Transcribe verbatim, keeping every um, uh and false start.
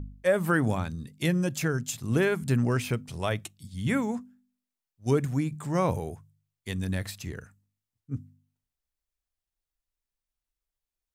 everyone in the church lived and worshiped like you, would we grow in the next year?